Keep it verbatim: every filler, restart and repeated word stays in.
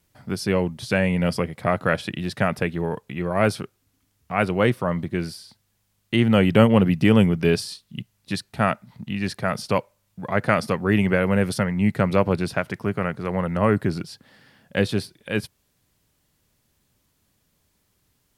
That's the old saying, you know, it's like a car crash that you just can't take your your eyes eyes away from, because even though you don't want to be dealing with this, you just can't you just can't stop. I can't stop reading about it. Whenever something new comes up, I just have to click on it because I want to know, because it's it's just it's